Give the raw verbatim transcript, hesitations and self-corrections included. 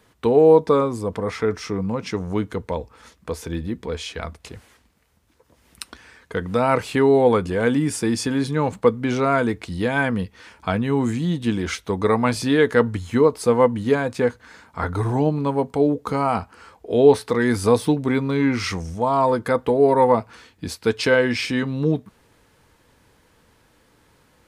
кто-то за прошедшую ночь выкопал посреди площадки. Когда археологи Алиса и Селезнев подбежали к яме, они увидели, что Громозека бьется в объятиях огромного паука, острые зазубренные жвалы которого, источающие мут,